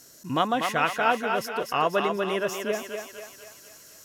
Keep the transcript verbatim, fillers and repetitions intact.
मम शाकादिवस्तु आवलिं निरस्य